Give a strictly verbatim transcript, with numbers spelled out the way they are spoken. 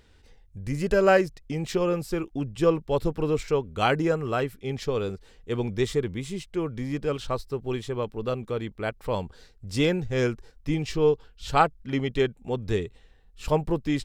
digitalized ইন্স্যুরেন্সের উজ্জ্বল পথপ্রদর্শক guardian life insurance এবং দেশের বিশিষ্ট ডিজিটাল স্বাস্থ্য পরিষেবা প্রদানকারী প্ল্যাটফর্ম জেন হেলথ তিনশো ষাট লিমিটেড মধ্যে সম্প্রতি